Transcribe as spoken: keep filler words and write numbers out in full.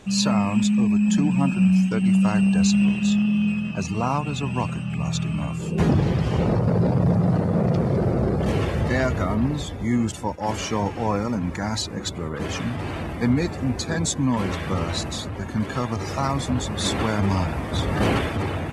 Sounds over two hundred thirty-five decibels, as loud as a rocket blasting off. Air guns, used for offshore oil and gas exploration, emit intense noise bursts that can cover thousands of square miles.